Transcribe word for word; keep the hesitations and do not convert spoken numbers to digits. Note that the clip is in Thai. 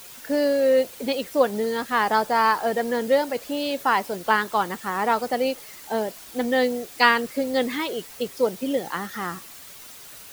คือในอีกส่วนหนึ่งอะค่ะเราจะเอ่อดำเนินเรื่องไปที่ฝ่ายส่วนกลางก่อนนะคะเราก็จะรีบเอ่อดำเนินการคืนเงินให้อีกอีกส่วนที่เหลืออะค่ะ